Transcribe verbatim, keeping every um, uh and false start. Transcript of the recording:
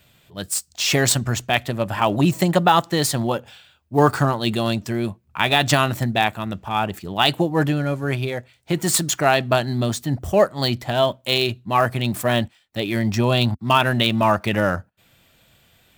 Let's share some perspective of how we think about this and what we're currently going through. I got Jonathan back on the pod. If you like what we're doing over here, hit the subscribe button. Most importantly, tell a marketing friend that you're enjoying Modern Day Marketer.